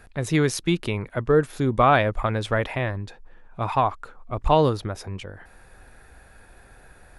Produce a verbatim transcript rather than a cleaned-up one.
As he was speaking, a bird flew by upon his right hand, a hawk, Apollo's messenger.